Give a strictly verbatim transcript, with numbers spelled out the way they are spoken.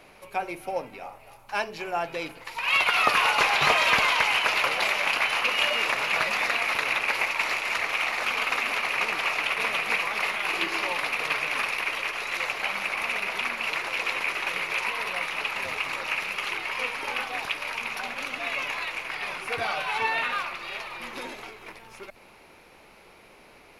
California, Angela Davis. Sit down. Sit down.